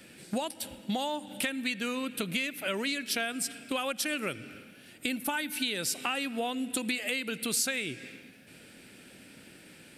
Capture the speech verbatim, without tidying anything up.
What more can we do to give a real chance to our children? In five years, I want to be able to say,